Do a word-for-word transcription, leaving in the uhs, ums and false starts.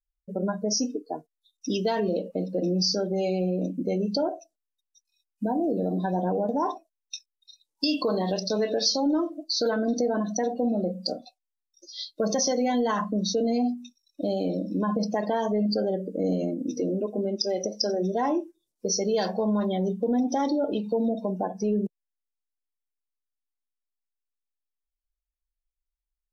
de forma específica y darle el permiso de, de editor, ¿vale? Y le vamos a dar a guardar. Y con el resto de personas solamente van a estar como lector. Pues estas serían las funciones eh, más destacadas dentro de, eh, de un documento de texto de Drive, que sería cómo añadir comentarios y cómo compartir